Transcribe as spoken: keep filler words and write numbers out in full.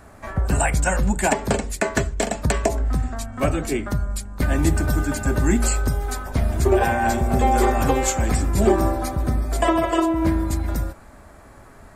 The lights terbuka. But okay, I need to put it the bridge and I will try to.